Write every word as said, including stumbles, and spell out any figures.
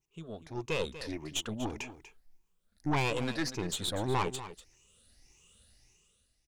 He walked all day till he reached a wood, where in the distance he saw a light.